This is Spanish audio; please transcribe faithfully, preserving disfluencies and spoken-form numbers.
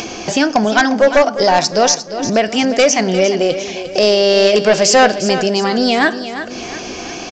Comulgan un poco las dos vertientes a nivel de eh, el profesor me tiene manía